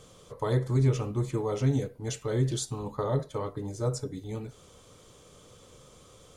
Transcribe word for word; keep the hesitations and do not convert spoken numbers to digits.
Проект выдержан в духе уважения к межправительственному характеру Организации Объединенных Наций.